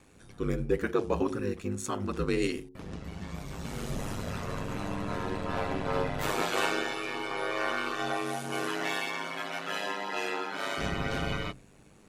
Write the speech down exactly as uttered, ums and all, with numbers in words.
තුනෙන් දෙකට බහුතරයකින් සම්මත වේ.